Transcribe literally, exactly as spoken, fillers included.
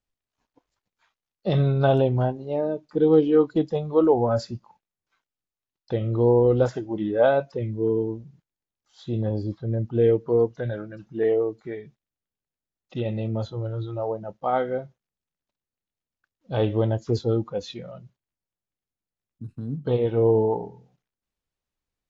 En Alemania creo yo que tengo lo básico. Tengo la seguridad, tengo, si necesito un empleo, puedo obtener un empleo que tiene más o menos una buena paga, hay buen acceso a educación, Ujú. pero